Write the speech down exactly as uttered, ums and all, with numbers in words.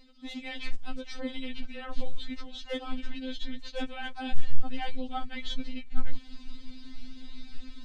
The edge and the trailing edge of the air rolls neutral straight line between those two extend that and the angle that makes for the incoming.